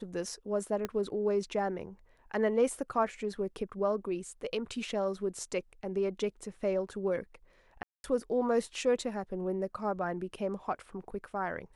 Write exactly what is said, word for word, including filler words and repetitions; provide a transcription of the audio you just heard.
of this was that it was always jamming, and unless the cartridges were kept well greased, the empty shells would stick and the ejector fail to work. And this was almost sure to happen when the carbine became hot from quick firing.